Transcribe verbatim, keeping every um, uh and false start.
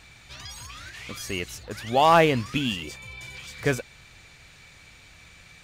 Let's see, it's it's Y and B. Because